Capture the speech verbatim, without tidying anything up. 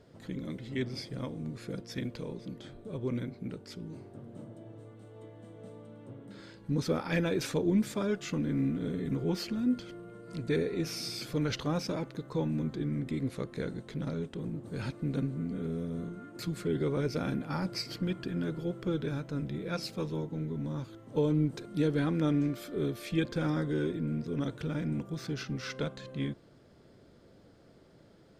Wir kriegen eigentlich jedes Jahr ungefähr zehntausend Abonnenten dazu. Ich muss sagen, einer ist verunfallt, schon in, in Russland. Der ist von der Straße abgekommen und in den Gegenverkehr geknallt. Und wir hatten dann äh, zufälligerweise einen Arzt mit in der Gruppe, der hat dann die Erstversorgung gemacht. Und ja, wir haben dann äh, vier Tage in so einer kleinen russischen Stadt, die